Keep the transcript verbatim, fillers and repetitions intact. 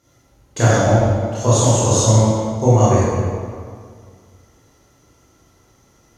quarante, trois cent soixante Pomarez